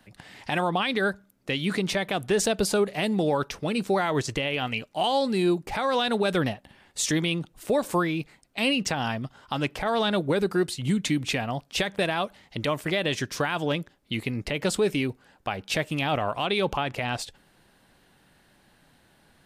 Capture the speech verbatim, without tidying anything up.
And a reminder that you can check out this episode and more twenty-four hours a day on the all-new Carolina Weather Net, streaming for free anytime on the Carolina Weather Group's YouTube channel. Check that out. And don't forget, as you're traveling, you can take us with you by checking out our audio podcast,